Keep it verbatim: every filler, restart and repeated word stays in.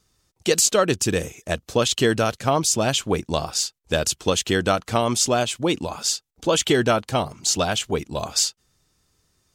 Get started today at plushcare.com slash weight loss. That's plushcare.com slash weight loss. plushcare.com slash weight loss.